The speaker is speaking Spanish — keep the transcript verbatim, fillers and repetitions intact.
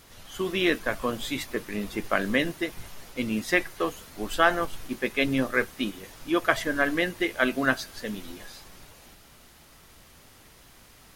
Su dieta consiste principalmente en insectos, gusanos y pequeños reptiles, y ocasionalmente algunas semillas.